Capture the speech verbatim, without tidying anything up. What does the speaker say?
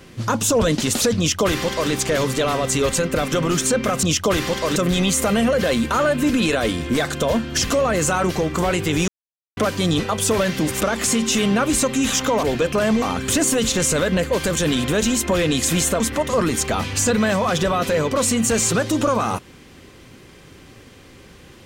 Absolventi střední školy Podorlického vzdělávacího centra v Dobrušce pracovní školy podorlicovní místa nehledají, ale vybírají. Jak to? Škola je zárukou kvality výuky uplatněním absolventů v praxi či na vysokých školách v Betlému. Přesvědčte se ve dnech otevřených dveří spojených s výstavou z Podorlicka. sedmého až devátého prosince jsme tu pro vás.